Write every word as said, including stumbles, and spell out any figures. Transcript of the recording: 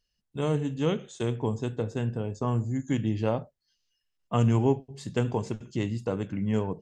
Non, je dirais que c'est un concept assez intéressant vu que déjà, en Europe, c'est un concept qui existe avec l'Union européenne.